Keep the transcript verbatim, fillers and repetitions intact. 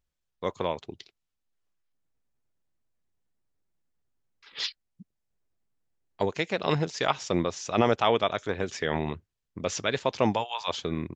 توكل على طول. هو كده كده الان هيلثي احسن، بس انا متعود على الاكل الهيلثي عموما. بس بقالي فتره مبوظ عشان